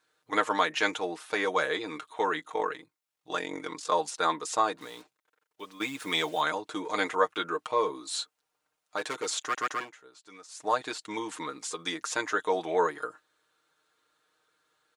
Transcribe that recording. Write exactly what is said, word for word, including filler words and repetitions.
whenever my gentle Fayaway and Cory Cory, laying themselves down beside me, would leave me a while to uninterrupted repose, I took a strict interest in the slightest movements of the eccentric old warrior.